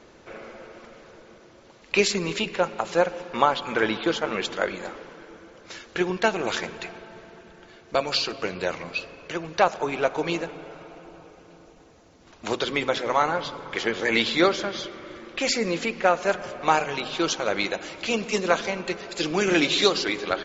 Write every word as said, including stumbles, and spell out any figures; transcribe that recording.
¿Qué significa hacer más religiosa nuestra vida? Preguntadlo a la gente. Vamos a sorprendernos. Preguntad hoy en la comida. Vosotras mismas hermanas, que sois religiosas, ¿qué significa hacer más religiosa la vida? ¿Qué entiende la gente? Esto es muy religioso, dice la gente.